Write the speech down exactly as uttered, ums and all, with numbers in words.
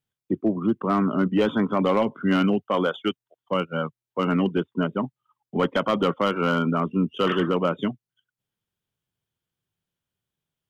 t'es pas obligé de prendre un billet à cinq cents dollars puis un autre par la suite pour faire, euh, faire une autre destination. On va être capable de le faire euh, dans une seule réservation.